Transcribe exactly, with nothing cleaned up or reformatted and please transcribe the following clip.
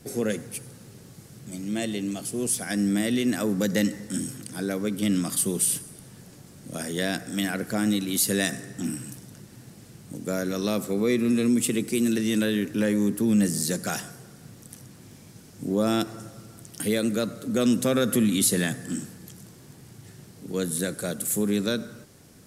خرج من مال مخصوص عن مال أو بدن على وجه مخصوص، وهي من أركان الإسلام. وقال الله: فويل للمشركين الذين لا يؤتون الزكاة. وهي قنطرة الإسلام، والزكاة فرضت